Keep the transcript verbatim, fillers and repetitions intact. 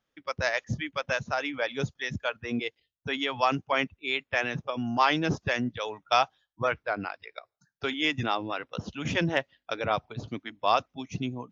भी पता है, x भी पता है, सारी वैल्यूज प्लेस कर देंगे तो ये one point eight ten is पर माइनस टेन जूल का वर्क डन आ जाएगा। तो ये जनाब हमारे पास सोल्यूशन है। अगर आपको इसमें कोई बात पूछनी हो